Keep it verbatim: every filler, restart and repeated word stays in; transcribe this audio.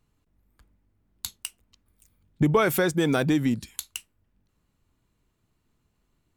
The boy first name na David.